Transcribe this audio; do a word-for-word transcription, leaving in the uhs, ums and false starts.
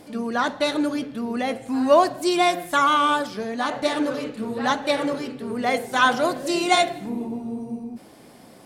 Tout la terre nourrit tous les fous, aussi les sages. La terre nourrit tout, la terre nourrit tous les sages, aussi les fous.